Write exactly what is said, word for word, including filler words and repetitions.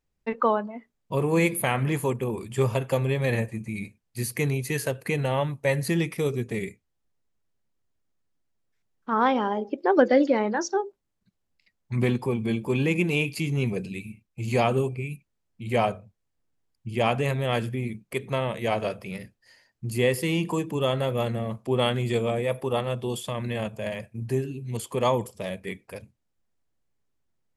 फिर कौन है? और वो एक फैमिली फोटो जो हर कमरे में रहती थी, जिसके नीचे सबके नाम पेन से लिखे होते थे। हाँ यार, कितना बदल गया है ना सब। बिल्कुल बिल्कुल, लेकिन एक चीज नहीं बदली। यादों की याद। यादें हमें आज भी कितना याद आती हैं। जैसे ही कोई पुराना गाना, पुरानी जगह या पुराना दोस्त सामने आता है, दिल मुस्कुरा उठता है देखकर।